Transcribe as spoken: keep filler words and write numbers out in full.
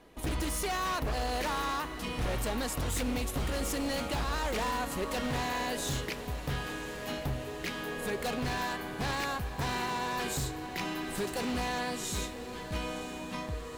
ፊት ሲያበራ በተመስጦ ስሜት ፍቅርን ስንጋራ ፍቅር ነሽ ፍቅር ነሽ ፍቅር ነሽ